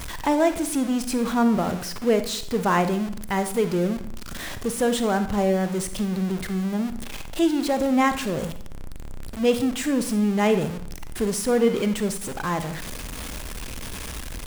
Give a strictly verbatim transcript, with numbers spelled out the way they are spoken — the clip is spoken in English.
I like to see these two humbugs, which, dividing, as they do, the social empire of this kingdom between them, hate each other naturally, making truce and uniting for the sordid interests of either.